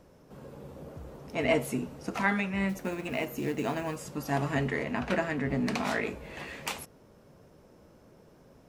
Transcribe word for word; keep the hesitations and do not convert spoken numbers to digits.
and Etsy. So car maintenance, moving, and Etsy are the only ones supposed to have one hundred, and I put one hundred in them already.